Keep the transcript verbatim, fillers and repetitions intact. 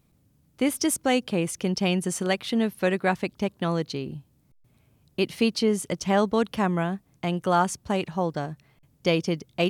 This display case contains a selection of photographic technology. It features a tailboard camera and glass plate holder dated